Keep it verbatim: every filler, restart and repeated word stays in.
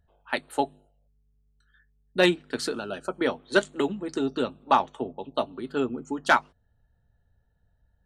hạnh phúc. Đây thực sự là lời phát biểu rất đúng với tư tưởng bảo thủ của ông Tổng Bí thư Nguyễn Phú Trọng.